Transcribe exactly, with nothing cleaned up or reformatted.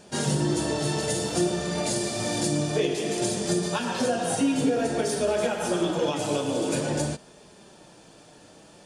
Vedi, anche la zingara e questo ragazzo hanno trovato l'amore.